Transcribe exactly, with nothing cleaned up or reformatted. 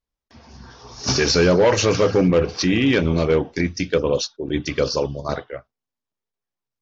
Des de llavors es va convertir en una veu crítica de les polítiques del monarca.